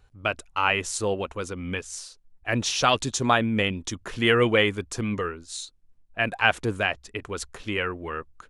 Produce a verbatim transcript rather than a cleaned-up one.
But I saw what was amiss, and shouted to my men to clear away the timbers, and after that it was clear work.